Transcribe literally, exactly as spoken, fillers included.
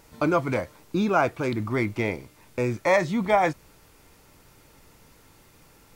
enough of that. Eli played a great game. As, as you guys